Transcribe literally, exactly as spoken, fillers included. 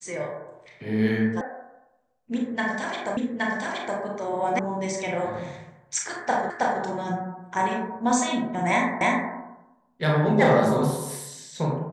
ですよ。へえ。みなんか食べたみなんか食べたことはないと思うんですけど、作ったことがありませんよね。ね。いや、僕ではその、もその